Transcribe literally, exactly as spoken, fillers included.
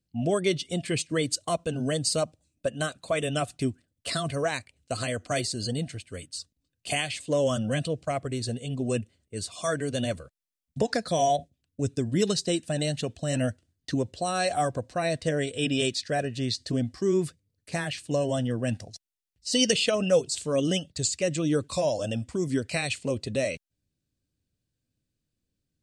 mortgage interest rates up and rents up, but not quite enough to counteract the higher prices and interest rates. Cash flow on rental properties in Inglewood is harder than ever. Book a call with the Real Estate Financial Planner to apply our proprietary eighty-eight strategies to improve cash flow on your rentals. See the show notes for a link to schedule your call and improve your cash flow today.